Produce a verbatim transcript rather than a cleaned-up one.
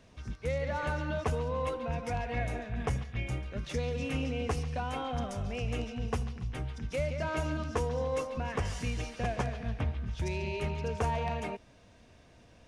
Get on the boat, my brother, the train is coming. Get on the boat, my sister, train to Zion.